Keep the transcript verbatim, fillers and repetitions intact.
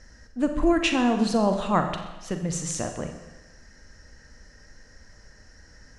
"The poor child is all heart," said Missus Sedley.